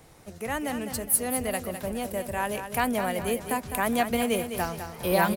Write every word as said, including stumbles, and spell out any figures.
Grande annunciazione della compagnia teatrale Cagna Maledetta, Cagna Benedetta. E anche